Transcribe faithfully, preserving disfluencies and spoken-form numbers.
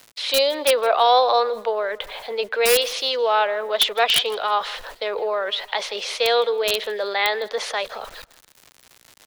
Soon they were all on board, and the grey sea water was rushing off their oars as they sailed away from the land of the Cyclops.